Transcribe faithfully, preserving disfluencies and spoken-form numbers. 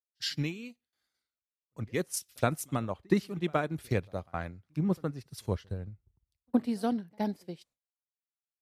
Schnee und jetzt pflanzt man noch dich und die beiden Pferde da rein. Wie muss man sich das vorstellen? Und die Sonne, ganz wichtig.